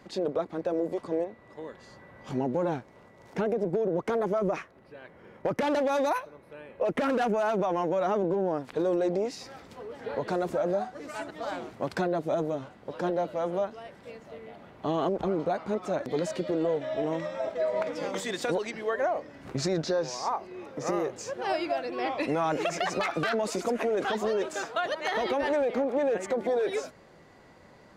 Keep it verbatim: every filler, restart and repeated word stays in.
Watching the Black Panther movie coming? Of course. Oh, my brother, can I get to go to Wakanda forever? Exactly. Wakanda forever? That's what I'm saying. Wakanda forever, my brother. Have a good one. Hello, ladies. Wakanda forever? Wakanda forever. Wakanda forever. Uh, I'm, I'm a Black Panther, but let's keep it low, you know? You see the chest will keep you working out. You see the chest? Wow. You see it? What the hell you got in there? No, it's, it's not. Demos, come feel it, come feel it. Come, come feel it, come feel it, come feel it.